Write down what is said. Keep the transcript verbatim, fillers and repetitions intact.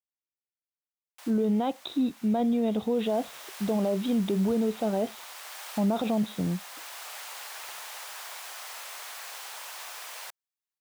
Le naquit Manuel Rojas dans la ville de Buenos Aires, en Argentine.